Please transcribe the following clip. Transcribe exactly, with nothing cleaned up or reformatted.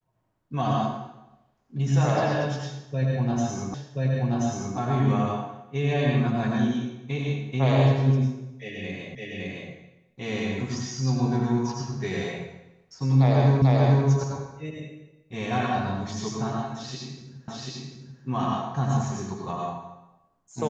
まあ、リサーチを使いこなす、使いこなす、あるいは エーアイ の中に、エーアイ を物質のモデルを作って、そのモデルを使って、えー、新たな物質を探し、まあ、探査するとか、そ